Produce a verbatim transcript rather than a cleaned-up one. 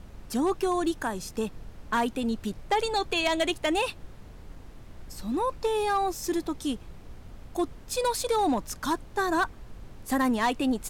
状況を理解して相手にぴったりの提案ができたね。その提案をするとき、こっちの資料も使ったら、さらに相手に伝